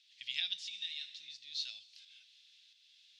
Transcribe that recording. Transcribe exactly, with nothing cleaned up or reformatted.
If you haven't seen that yet, please do so.